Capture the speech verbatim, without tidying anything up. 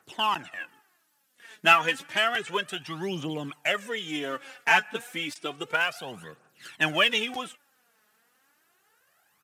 upon him. Now his parents went to Jerusalem every year at the feast of the Passover. And when he was